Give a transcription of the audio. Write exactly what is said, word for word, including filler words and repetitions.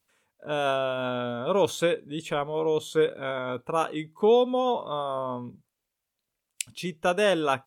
eh, rosse, diciamo rosse, eh, tra il Como, eh, Cittadella